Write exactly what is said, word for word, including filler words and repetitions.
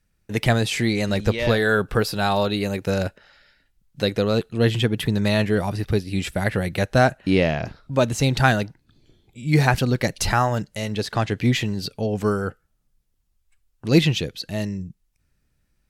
the chemistry and like the yeah. player personality and like the like the relationship between the manager obviously plays a huge factor. I get that. Yeah. But at the same time, like you have to look at talent and just contributions over relationships. And